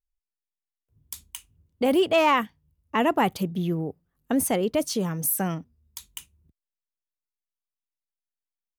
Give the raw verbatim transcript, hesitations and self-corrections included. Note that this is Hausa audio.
Ɗari ɗaya a raba ta biyu, amsar ita ce hamsin.